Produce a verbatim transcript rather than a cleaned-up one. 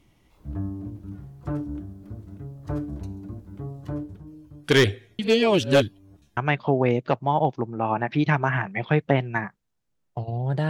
tres videos del ไมโครเวฟกับหม้ออบลมร้อนนะพี่ทำอาหารไม่ค่อยเป็นน่ะอ๋อได้